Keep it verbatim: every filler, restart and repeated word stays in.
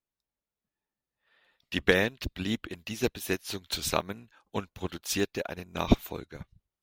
Die Band blieb in dieser Besetzung zusammen und produzierte einen Nachfolger.